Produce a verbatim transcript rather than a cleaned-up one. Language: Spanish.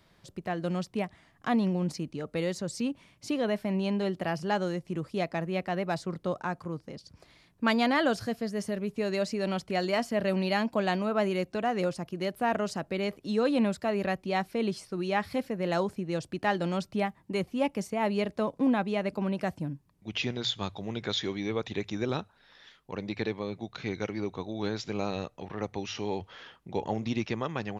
Hospital Donostia a ningún sitio, pero eso sí, sigue defendiendo el traslado de cirugía cardíaca de Basurto a Cruces. Mañana los jefes de servicio de Osi Donostialdea se reunirán con la nueva directora de Osakidetza, Rosa Pérez, y hoy en Euskadi Irratia, Félix Zubia, jefe de la U C I de Hospital Donostia, decía que se ha abierto una vía de comunicación. Gutxienez, ba, komunikazio bide bat ireki dela, oraindik ere guk garbi daukagu ez dela aurrera pauso handirik eman, baina